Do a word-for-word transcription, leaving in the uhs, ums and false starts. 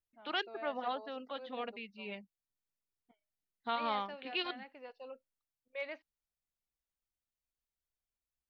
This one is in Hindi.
हाँ, तुरंत तो ऐसे प्रभाव से दोस्त उनको को नहीं छोड़ दूंगा। दीजिए। हाँ नहीं, ऐसा हाँ, हो क्योंकि जाता वो। है ना कि जैसे चलो मेरे